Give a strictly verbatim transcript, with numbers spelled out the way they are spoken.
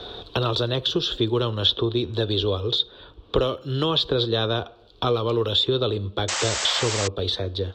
En els annexos figura un estudi de visuals, però no es trasllada a la valoració de l'impacte sobre el paisatge.